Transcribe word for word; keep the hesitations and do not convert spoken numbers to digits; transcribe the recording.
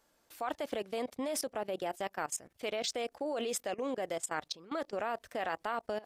Foarte frecvent nesupravegheați acasă. Firește, cu o listă lungă de sarcini, măturat, cărat apă,